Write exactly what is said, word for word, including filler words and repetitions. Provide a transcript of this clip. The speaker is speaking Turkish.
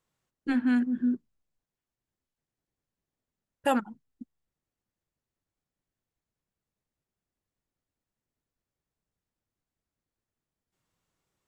Hı hı hı. Hı. Tamam.